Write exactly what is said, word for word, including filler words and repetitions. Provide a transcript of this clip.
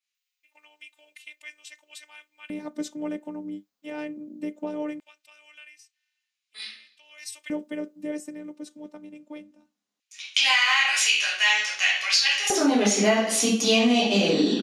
económico, que pues no sé cómo se maneja pues como la economía en, de Ecuador en cuanto a dólares, todo esto, pero, pero debes tenerlo pues como también en cuenta. Claro, sí, total, total. Por suerte esta universidad sí tiene el